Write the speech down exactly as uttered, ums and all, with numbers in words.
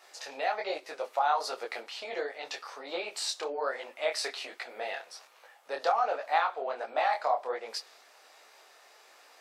To navigate through the files of a computer and to create, store, and execute commands. The dawn of Apple and the Mac operating system